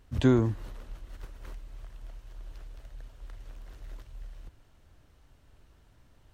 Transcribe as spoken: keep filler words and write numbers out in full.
deux.